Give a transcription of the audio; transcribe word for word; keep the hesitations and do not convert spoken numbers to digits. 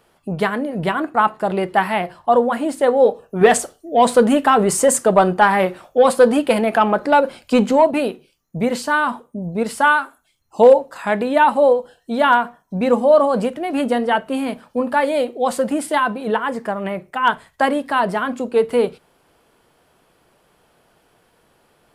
ज्ञान ज्ञान प्राप्त कर लेता है और वहीं से वो औषधि का विशेषज्ञ बनता है। औषधि कहने का मतलब कि जो भी बिरसा बिरसा हो, खड़िया हो या बिरहोर हो, जितने भी जनजाति हैं उनका ये औषधि से आप इलाज करने का तरीका जान चुके थे।